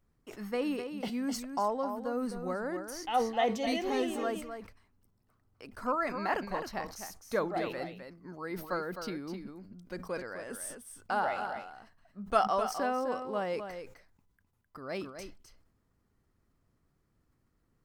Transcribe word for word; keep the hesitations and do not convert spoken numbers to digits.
They, they use all of all those, those words allegedly because, like, like current, current medical, medical texts, texts don't right, even right. refer, refer to, to the clitoris. The clitoris. Uh, right, right. But, but also, also like, like, great. great.